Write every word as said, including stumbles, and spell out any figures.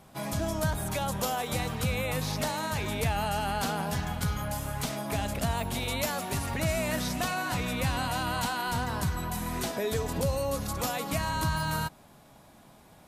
Ласковая, нежная, как океан безбрежная, любовь твоя.